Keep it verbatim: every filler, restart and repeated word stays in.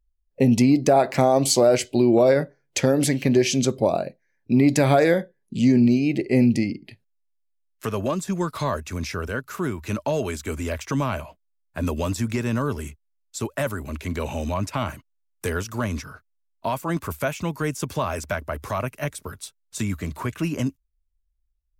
Indeed.com slash Blue Wire. Terms and conditions apply. Need to hire? You need Indeed. For the ones who work hard to ensure their crew can always go the extra mile, and the ones who get in early so everyone can go home on time, there's Grainger, offering professional-grade supplies backed by product experts so you can quickly and